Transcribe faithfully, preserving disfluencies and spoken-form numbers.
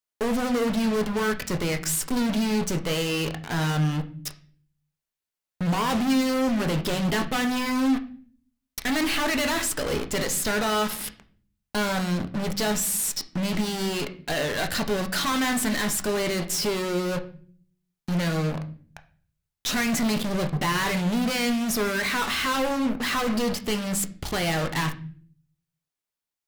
overload you with work? Did they exclude you? Did they um, mob you? Were they ganged up on you? And then how did it escalate? Did it start off um, with just maybe a, a couple of comments and escalated to, you know, trying to make you look bad in meetings? Or how how how did things play out after?